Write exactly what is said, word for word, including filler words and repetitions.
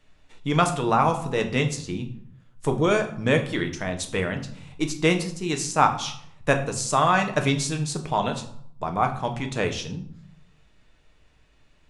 You must allow for their density, for were Mercury transparent, its density is such that the sign of incidence upon it, by my computation,